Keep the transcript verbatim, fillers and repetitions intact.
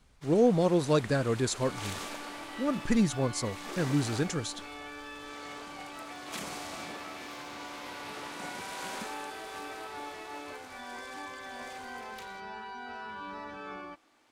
Role models like that are disheartening. One pities oneself and loses interest.